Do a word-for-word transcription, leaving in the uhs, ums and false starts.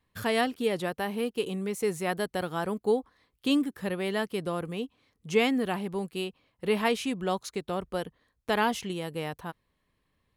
خیال کیا جاتا ہے کہ ان میں سے زیادہ تر غاروں کو کنگ کھرویلا کے دور میں جین راہبوں کے رہائشی بلاکس کے طور پر تراش لیا گیا تھا۔